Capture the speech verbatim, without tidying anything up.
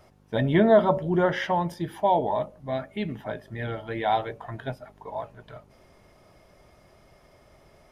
Sein jüngerer Bruder Chauncey Forward war ebenfalls mehrere Jahre Kongressabgeordneter.